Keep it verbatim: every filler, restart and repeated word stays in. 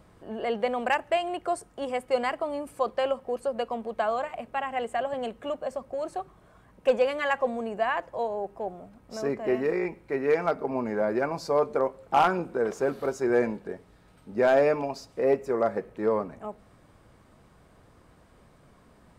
El de nombrar técnicos y gestionar con Infotel los cursos de computadora, ¿es para realizarlos en el club esos cursos? ¿Que lleguen a la comunidad o cómo? Me sí, que lleguen, que lleguen a la comunidad. Ya nosotros, antes de ser presidente, ya hemos hecho las gestiones. Okay.